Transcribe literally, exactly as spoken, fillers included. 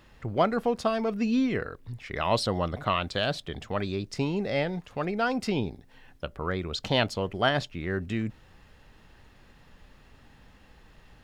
wonderful time of the year. She also won the contest in twenty eighteen and twenty nineteen. The parade was canceled last year due